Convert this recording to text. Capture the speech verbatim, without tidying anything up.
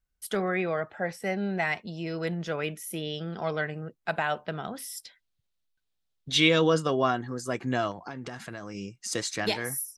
story or a person that you enjoyed seeing or learning about the most? Gia was the one who was like, no, I'm definitely cisgender. Yes.